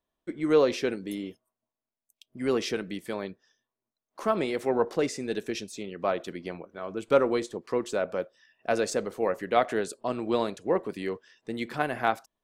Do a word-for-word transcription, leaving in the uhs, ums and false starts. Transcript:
you really shouldn't be you really shouldn't be feeling crummy if we're replacing the deficiency in your body to begin with. Now, there's better ways to approach that, but as I said before, if your doctor is unwilling to work with you, then you kind of have to